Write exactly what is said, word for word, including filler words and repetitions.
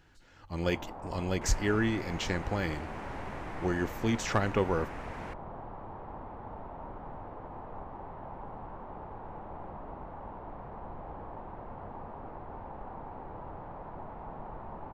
on Lake on Lakes Erie and Champlain, where your fleets triumphed over a